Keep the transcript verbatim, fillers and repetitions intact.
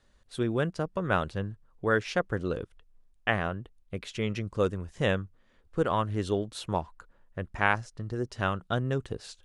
So he went up a mountain where a shepherd lived, and, exchanging clothing with him, put on his old smock, and passed into the town unnoticed.